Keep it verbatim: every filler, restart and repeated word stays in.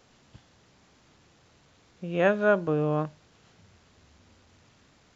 я забыла